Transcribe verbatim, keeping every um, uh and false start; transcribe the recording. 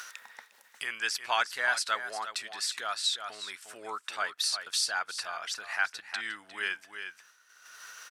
In this podcast, I want to discuss only four types of sabotage that have to do with